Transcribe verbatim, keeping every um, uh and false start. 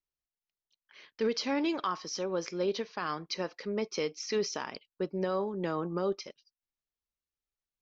The returning officer was later found to have committed suicide with no known motive.